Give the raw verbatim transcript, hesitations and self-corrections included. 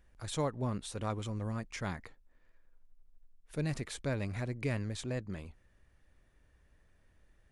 I saw at once that I was on the right track. Phonetic spelling had again misled me.